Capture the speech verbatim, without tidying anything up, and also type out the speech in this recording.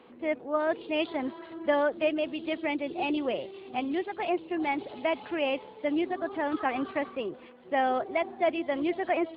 world nations, though they may be different in any way. And musical instruments that create the musical tones are interesting. So let's study the musical instruments.